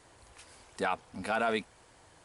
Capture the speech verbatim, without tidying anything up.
Ja, gerade habe ich